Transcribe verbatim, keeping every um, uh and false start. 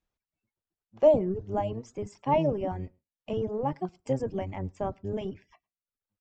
Wu blames this failure on a lack of discipline and self-belief.